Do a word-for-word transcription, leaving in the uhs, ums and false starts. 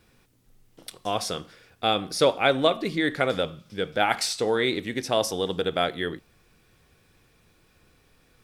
Awesome. Um, so I'd love to hear kind of the, the backstory. If you could tell us a little bit about your